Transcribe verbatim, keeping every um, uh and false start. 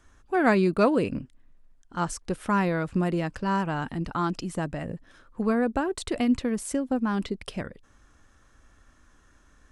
"Where are you going?" asked the friar of Maria Clara and Aunt Isabel, who were about to enter a silver-mounted carriage.